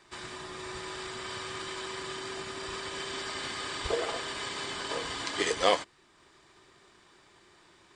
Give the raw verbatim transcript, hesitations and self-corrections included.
Eh, no.